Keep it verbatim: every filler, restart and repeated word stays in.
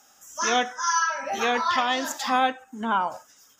Your, your time start now.